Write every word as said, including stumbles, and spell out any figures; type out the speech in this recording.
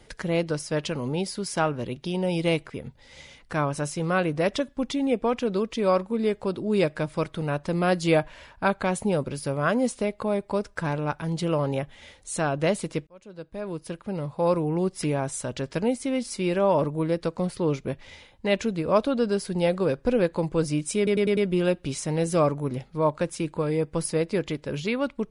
Kredo, svečanu misu, salve regina i rekvijem. Kao sasvim mali dečak, Puccini je počeo da uči orgulje kod ujaka Fortunata Maggija, a kasnije obrazovanje stekao je kod Carla Angelonija. Sa deset je počeo da peva u crkvenom horu u Luci, a sa četrnaest je već svirao orgulje tokom službe. Ne čudi otuda da su njegove prve kompozicije bile pisane za orgulje. Vokaciji koju je posvetio čitav život,